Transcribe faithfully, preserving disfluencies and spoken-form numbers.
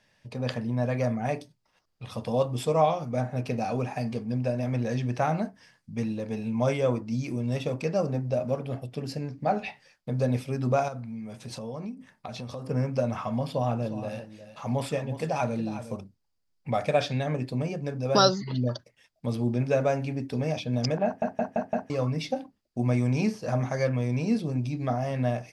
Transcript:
كده خلينا راجع معاكي الخطوات بسرعة. يبقى احنا كده أول حاجة بنبدأ نعمل العيش بتاعنا بال... بالمية والدقيق والنشا وكده، ونبدأ برضو نحط له سنة ملح. نبدأ نفرده بقى ب- في صواني عشان خاطر نبدأ نحمصه على ال... نحمصه يعني كده على الفرن. وبعد كده عشان نعمل التومية بنبدأ بقى مظبوط. نجيب ال- مظبوط، بنبدأ بقى نجيب التومية عشان نعملها. هي ونشا ومايونيز، أهم حاجة المايونيز. ونجيب معانا